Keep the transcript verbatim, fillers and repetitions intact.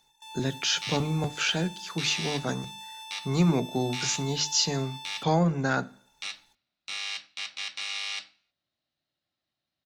"Lecz pomimo wszelkich usiłowań nie mógł wznieść się ponad..."